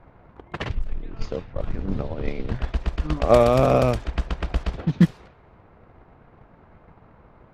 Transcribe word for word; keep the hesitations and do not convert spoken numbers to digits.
It's so fucking annoying. Uh.